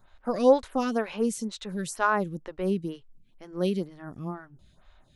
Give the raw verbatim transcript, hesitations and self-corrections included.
Her old father hastened to her side with the baby and laid it in her arms.